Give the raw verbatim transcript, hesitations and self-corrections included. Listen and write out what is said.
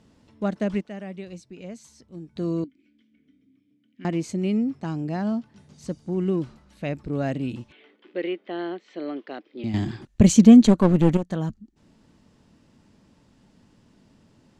Warta Berita Radio S B S untuk hari Senin tanggal sepuluh Februari. Berita selengkapnya. Presiden Joko Widodo telah